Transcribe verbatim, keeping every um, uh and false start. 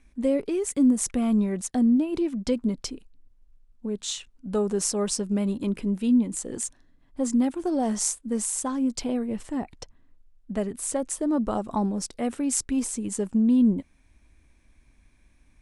There is in the Spaniards a native dignity, which, though the source of many inconveniences, has nevertheless this salutary effect, that it sets them above almost every species of meanness.